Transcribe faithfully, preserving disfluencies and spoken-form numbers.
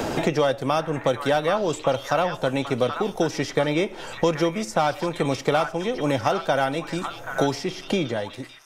कि जो एतमाद उन पर किया गया वो उस पर खरा उतरने की भरपूर कोशिश करेंगे और जो भी साथियों के मुश्किलात होंगे उन्हें हल कराने की कोशिश की जाएगी।